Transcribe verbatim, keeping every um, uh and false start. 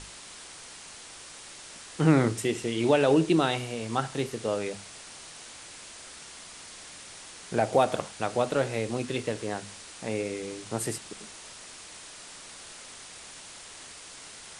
Sí, sí, igual la última es eh, más triste todavía. La cuatro, la cuatro es eh, muy triste al final. Eh, no sé si...